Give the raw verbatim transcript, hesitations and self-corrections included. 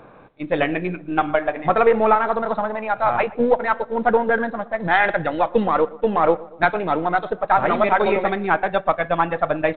इनसे लड़ने की नंबर लगने, मतलब ये मौलाना का तो मेरे को समझ में नहीं आता भाई। तू अपने आप को कौन सा डॉन ब्रैडमैन समझता है? मैं तक जाऊंगा, तुम मारो तुम मारो, मैं तो नहीं मारूंगा, मैं तो सिर्फ पचास बनाऊंगा। मेरे को ये समझ नहीं आता जब फकर जमान जैसा बंदा